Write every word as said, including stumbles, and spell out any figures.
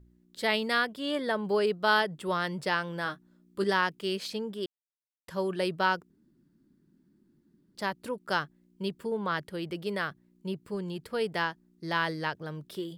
ꯆꯥꯏꯅꯥꯒꯤ ꯂꯝꯕꯣꯏꯕ ꯖꯨꯋꯥꯟꯖꯥꯡꯅ ꯄꯨꯂꯥꯀꯦꯁꯤꯟꯒꯤ ꯅꯤꯡꯊꯧ ꯂꯩꯕꯥꯛ ꯆꯥꯇ꯭ꯔꯨꯛꯀ ꯅꯤꯐꯨꯃꯥꯊꯣꯢꯗꯒꯤꯅ ꯅꯤꯐꯨꯅꯤꯊꯣꯢꯗ ꯂꯥꯟ ꯂꯥꯛꯂꯝꯈꯤ꯫